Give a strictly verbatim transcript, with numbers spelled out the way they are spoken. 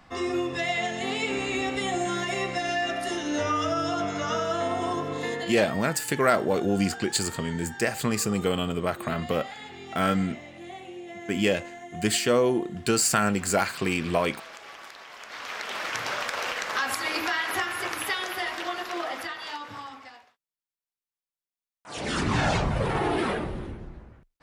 Yeah, I'm gonna have to figure out why all these glitches are coming. There's definitely something going on in the background, but um, but yeah, the show does sound exactly like. Absolutely fantastic. The sounds there, the wonderful Danielle Parker.